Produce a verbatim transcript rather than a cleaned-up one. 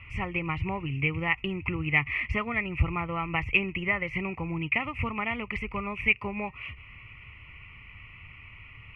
Saldemas Móvil, deuda incluida. Según han informado ambas entidades en un comunicado, formarán lo que se conoce como